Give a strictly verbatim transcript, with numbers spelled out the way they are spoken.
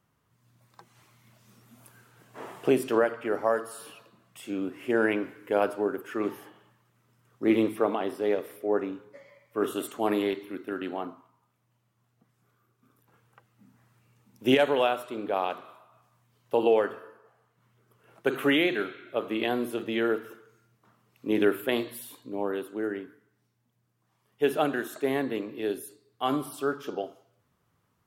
Please direct your hearts to hearing God's word of truth, reading from Isaiah forty, verses twenty-eight through thirty-one. The everlasting God, the Lord, the creator of the ends of the earth, neither faints nor is weary. His understanding is unsearchable.